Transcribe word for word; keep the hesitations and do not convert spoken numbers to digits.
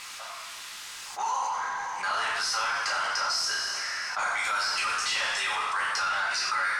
Well, now the episode's done and dusted. I hope you guys enjoyed the chat deal with Brent Dunn. He's a great